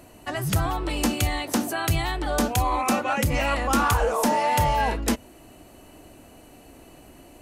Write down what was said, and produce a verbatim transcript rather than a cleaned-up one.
Sales con mi ex sabiendo todo lo que